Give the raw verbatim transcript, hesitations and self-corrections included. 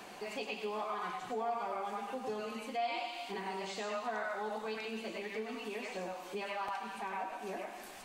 We're going to take Adora on a tour of our wonderful building today, and I'm going to show her all the great things that you're doing here, so we have a lot to be proud of here.